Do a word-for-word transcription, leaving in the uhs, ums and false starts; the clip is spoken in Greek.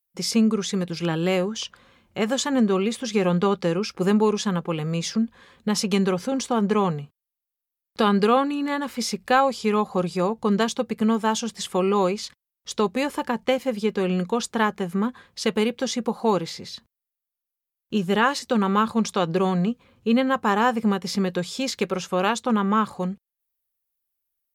τη σύγκρουση με τους Λαλαίους, έδωσαν εντολή στους γεροντότερους που δεν μπορούσαν να πολεμήσουν να συγκεντρωθούν στο Αντρώνη. Το Αντρώνη είναι ένα φυσικά οχυρό χωριό κοντά στο πυκνό δάσος της Φολόης, στο οποίο θα κατέφευγε το ελληνικό στράτευμα σε περίπτωση υποχώρησης. Η δράση των αμάχων στο Αντρώνη είναι ένα παράδειγμα της συμμετοχής και προσφοράς των αμάχων